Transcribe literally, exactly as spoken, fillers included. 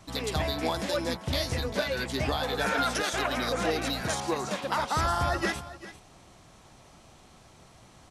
You can tell me one thing that isn't better if you grind it up and inject it into the full meat scrotum.